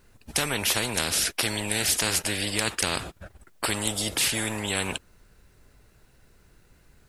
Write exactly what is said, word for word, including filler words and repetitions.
Tamen ŝajnas, ke mi ne estas devigata konigi ĉiujn miajn